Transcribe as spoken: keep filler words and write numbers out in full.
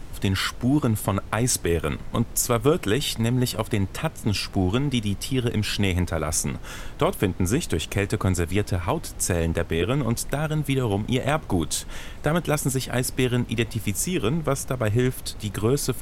auf den Spuren von Eisbären. Und zwar wörtlich, nämlich auf den Tatzenspuren, die die Tiere im Schnee hinterlassen. Dort finden sich durch Kälte konservierte Hautzellen der Bären und darin wiederum ihr Erbgut. Damit lassen sich Eisbären identifizieren, was dabei hilft, die Größe